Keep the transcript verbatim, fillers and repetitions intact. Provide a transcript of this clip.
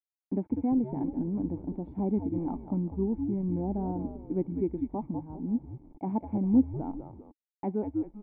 Und das Gefährliche an ihm, und das unterscheidet ihn auch von so vielen Mördern, über die wir gesprochen haben, er hat kein Muster. Also